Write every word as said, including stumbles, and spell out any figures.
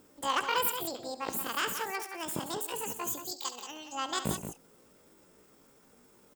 Quedarà per escrit i versarà sobre els coneixements que s'especifiquen en l'annex